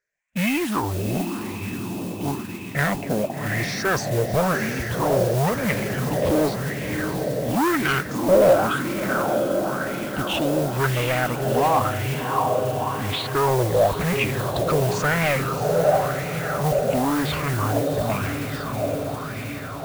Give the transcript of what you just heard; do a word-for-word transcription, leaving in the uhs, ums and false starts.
例如 Apple accessibility to winning the children erratic line and still walking to coincide with yours for your life.